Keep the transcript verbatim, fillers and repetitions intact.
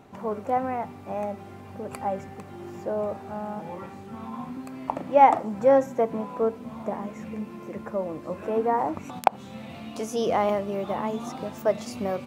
hold the camera and put ice cream. So uh, yeah, just let me put the ice cream to the cone, okay guys? To see, I have here the ice cream fudge milk